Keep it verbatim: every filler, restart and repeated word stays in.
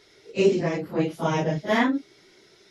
eighty-nine point five F M,